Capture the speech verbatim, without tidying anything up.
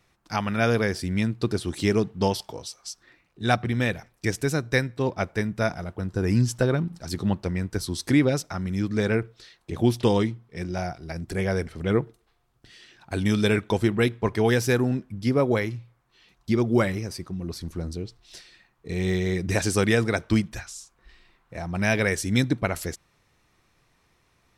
a manera de agradecimiento te sugiero dos cosas. La primera, que estés atento, atenta a la cuenta de Instagram, así como también te suscribas a mi newsletter, que justo hoy es la, la entrega de febrero, al newsletter Coffee Break, porque voy a hacer un giveaway, giveaway, así como los influencers, eh, de asesorías gratuitas, a manera de agradecimiento y para festejar.